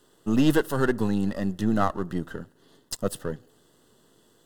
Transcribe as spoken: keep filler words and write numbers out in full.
Leave it for her to glean and do not rebuke her. Let's pray.